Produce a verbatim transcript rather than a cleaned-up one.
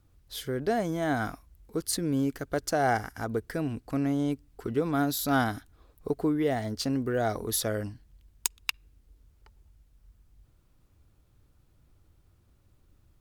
Sorodan a otumi kapata abakam kono yi kodwoma nso a okowia nkyene bere a osɔre no.